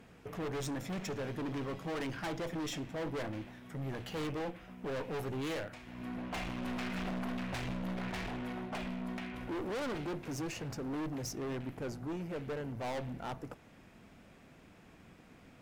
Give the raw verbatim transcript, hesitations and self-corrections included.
recorders in the future that are going to be recording high-definition programming from either cable or over the air. We're in a good position to lead in this area because we have been involved in optical